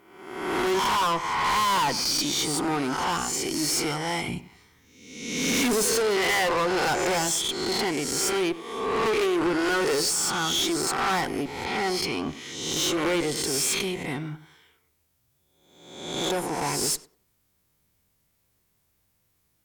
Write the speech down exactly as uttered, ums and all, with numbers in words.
Hal had to teach his morning class at U C L A. He was still in bed while he got dressed, pretending to sleep, hoping he wouldn't notice how she was quietly panting as she waited to escape him. The duffel bag was